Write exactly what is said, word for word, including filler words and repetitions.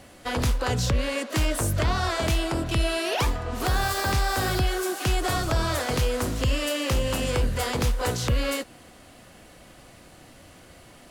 Они поджиты старенькие валенки да валенки, да не поджиты.